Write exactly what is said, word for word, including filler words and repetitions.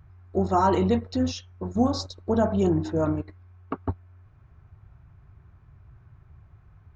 oval-elliptisch, wurst- oder birnenförmig.